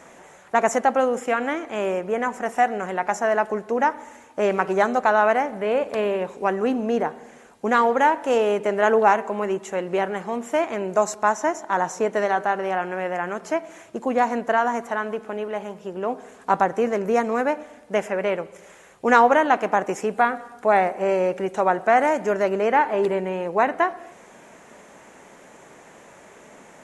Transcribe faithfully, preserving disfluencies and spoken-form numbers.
La caseta Producciones eh, viene a ofrecernos en la Casa de la Cultura eh, Maquillando cadáveres de eh, Juan Luis Mira, una obra que tendrá lugar, como he dicho, el viernes once en dos pases, a las siete de la tarde y a las nueve de la noche, y cuyas entradas estarán disponibles en Giglón a partir del día nueve de febrero. Una obra en la que participan pues, eh, Cristóbal Pérez, Jordi Aguilera e Irene Huerta.